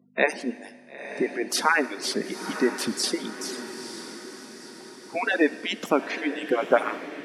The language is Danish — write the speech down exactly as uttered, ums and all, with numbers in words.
atten. Det er betegnelse, identitet. Hun er den bitre kyniker, der